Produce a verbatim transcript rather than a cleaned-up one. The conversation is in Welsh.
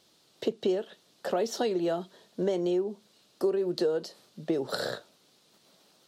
pupur, croeshoelio, menyw, gwrywdod, buwch.